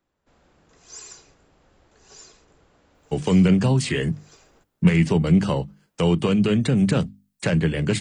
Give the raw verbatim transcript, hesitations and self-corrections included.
风灯高悬，每座门口都端端正正站着两个